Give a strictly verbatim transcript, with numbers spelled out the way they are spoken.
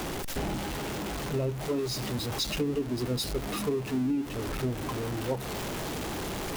Likewise, it is extremely disrespectful to eat or drink while walking.